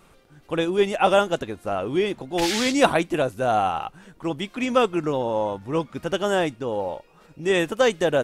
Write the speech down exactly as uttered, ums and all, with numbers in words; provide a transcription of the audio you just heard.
これ上に上がらんかったけどさ、上、ここ上に入ってらさ、このびっくりマークのブロック叩かないと、で、叩いたら